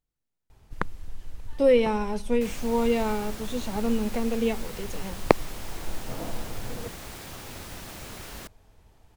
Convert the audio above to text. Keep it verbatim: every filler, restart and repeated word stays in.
对呀，所以说呀，不是啥都能干得了的，咱。